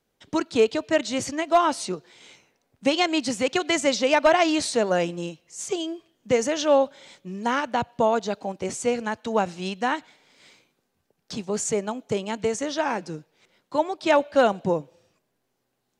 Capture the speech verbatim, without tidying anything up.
Por que que eu perdi esse negócio? Venha me dizer que eu desejei agora isso, Elaine. Sim, desejou. Nada pode acontecer na tua vida que você não tenha desejado. Como que é o campo?